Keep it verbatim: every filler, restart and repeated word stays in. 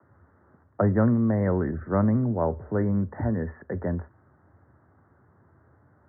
A young male is running while playing tennis against